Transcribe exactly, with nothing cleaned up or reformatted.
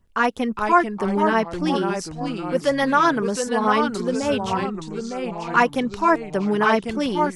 I can part I can them when I please, with an anonymous line to the major. I can part them when I please,